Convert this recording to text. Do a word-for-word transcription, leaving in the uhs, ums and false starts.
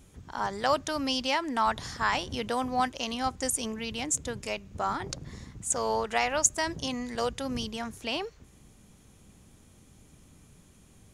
Uh, low to medium, not high. You don't want any of these ingredients to get burnt. So dry roast them in low to medium flame.